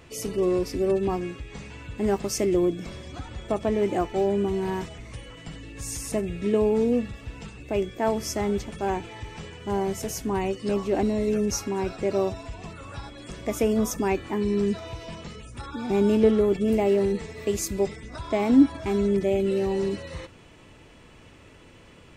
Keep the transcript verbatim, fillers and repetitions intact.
siguro, siguro mag, ano ako sa load. Papaload ako mga sa Globe, five thousand, tsaka uh, sa Smart, medyo ano yung Smart, pero kasi yung Smart, ang uh, niloload nila yung Facebook ten, and then yung